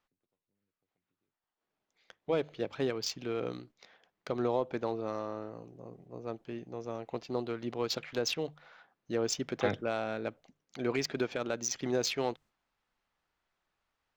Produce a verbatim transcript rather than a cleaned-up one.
c'est potentiellement des fois compliqué. Ouais, puis après, il y a aussi le, comme l'Europe est dans un, dans, dans un pays, dans un continent de libre circulation, il y a aussi peut-être Ouais. la, la- le risque de faire de la discrimination